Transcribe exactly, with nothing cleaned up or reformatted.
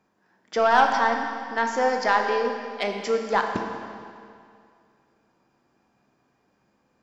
Joel Tan, Nasser Jalil, and June Yap.